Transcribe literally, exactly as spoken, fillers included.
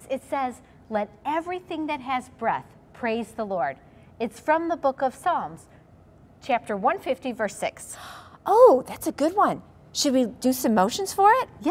It says, let everything that has breath praise the Lord. It's from the book of Psalms, chapter one fifty, verse six. Oh, that's a good one. Should we do some motions for it? Yeah.